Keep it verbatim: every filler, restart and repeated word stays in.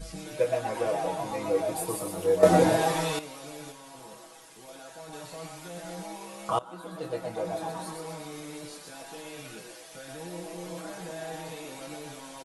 करने में मजा आता है कि नहीं भाई कुछ तो सुन रहे हैं। आप भी सुनते थे क्या?